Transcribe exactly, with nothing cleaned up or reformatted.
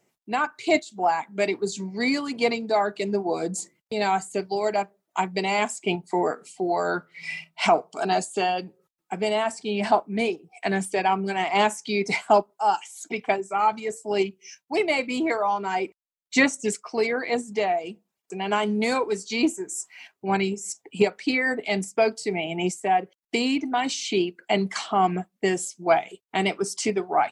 not pitch black, but it was really getting dark in the woods. You know, I said, Lord, I've, I've been asking for, for help. And I said, I've been asking you to help me. And I said, I'm going to ask you to help us, because obviously we may be here all night, just as clear as day. And then I knew it was Jesus when he, he appeared and spoke to me. And he said, feed my sheep and come this way. And it was to the right.